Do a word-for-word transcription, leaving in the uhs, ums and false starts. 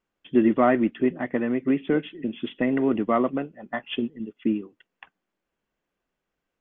to the divide between academic research in sustainable development and action in the field.